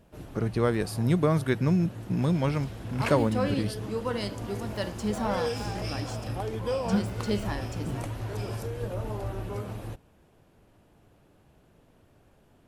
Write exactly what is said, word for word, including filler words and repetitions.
противовес. New Balance говорит, ну, мы можем никого не привезти. 요번에 요번 달에 제사 있는 거 아시죠? 제, 제사요, 제사.